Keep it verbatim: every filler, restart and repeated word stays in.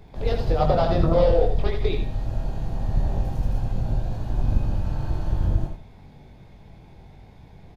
Instant up and I didn't roll three feet.